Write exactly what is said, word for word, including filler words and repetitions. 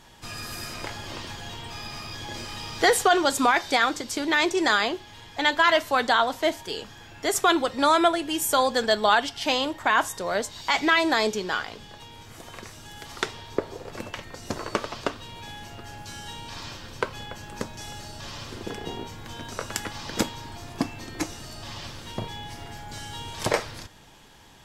This one was marked down to two ninety-nine, and I got it for a dollar fifty. This one would normally be sold in the large chain craft stores at nine ninety-nine.